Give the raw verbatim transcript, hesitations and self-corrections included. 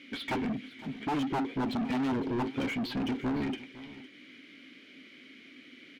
Skipping. Petersburg holds an annual old-fashioned Santa parade.